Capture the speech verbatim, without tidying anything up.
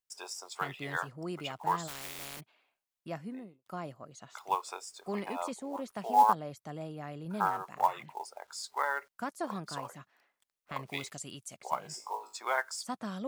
Hän työnsi huivia päälailleen ja hymyili kaihoisasti, kun yksi suurista hiutaleista leijaili nenän päähän. Katsohan, Kaisa, hän kuiskasi itsekseen. Sataa